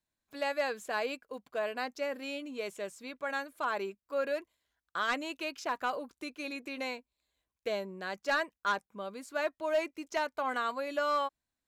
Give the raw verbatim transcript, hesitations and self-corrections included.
आपल्या वेवसायीक उपकरणाचें रीण येसस्वीपणान फारीक करून आनीक एक शाखा उक्ती केली तिणे तेन्नाच्यान आत्मविस्वास पळय तिच्या तोंडावयलो.